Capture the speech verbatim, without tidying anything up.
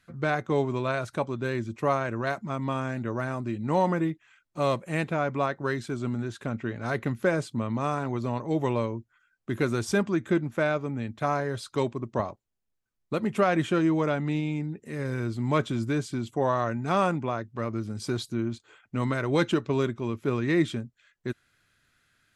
back over the last couple of days to try to wrap my mind around the enormity of anti-Black racism in this country. And I confess my mind was on overload because I simply couldn't fathom the entire scope of the problem. Let me try to show you what I mean, as much as this is for our non-Black brothers and sisters, no matter what your political affiliation.